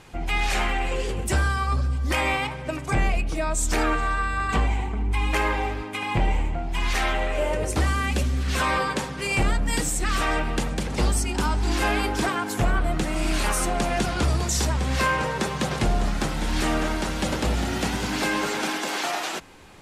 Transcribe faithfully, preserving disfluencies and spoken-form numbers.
Don't let them break your stride. There is light on the other side. You'll see all the raindrops falling. It's a revolution.